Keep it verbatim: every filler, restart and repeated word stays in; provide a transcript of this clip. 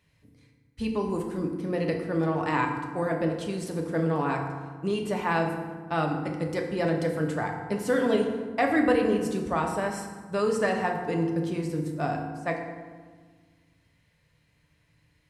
People who have com- committed a criminal act or have been accused of a criminal act need to have um, a, a, be on a different track. And certainly, everybody needs due process. Those that have been accused of uh, sex